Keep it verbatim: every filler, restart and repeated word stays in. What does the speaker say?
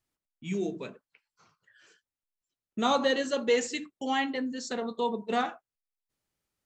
U open. Now there is a basic point in this Sarvatobhadra.